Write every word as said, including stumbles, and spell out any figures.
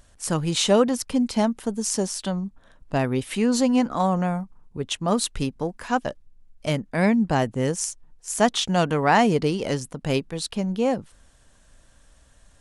So he showed his contempt for the system by refusing an honor which most people covet, and earned by this such notoriety as the papers can give.